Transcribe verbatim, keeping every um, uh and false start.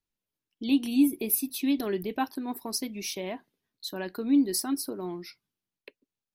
L'église est située dans le département français du Cher, sur la commune de Sainte-Solange.